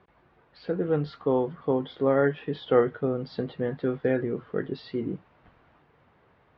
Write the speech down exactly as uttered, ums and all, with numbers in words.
Sullivan's Cove holds large historical and sentimental value for the city.